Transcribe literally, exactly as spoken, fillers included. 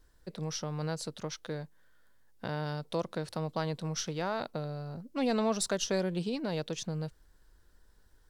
тому що мене це трошки е, торкає в тому плані, тому що я, е, ну, я не можу сказати, що я релігійна, я точно не